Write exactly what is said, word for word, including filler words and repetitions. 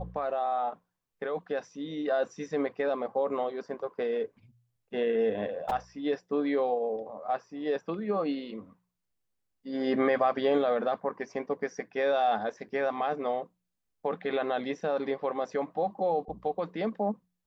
para, creo que así, así se me queda mejor, ¿no? Yo siento que, que así estudio, así estudio y, y me va bien, la verdad, porque siento que se queda, se queda más, ¿no? Porque la analiza la información poco, poco tiempo.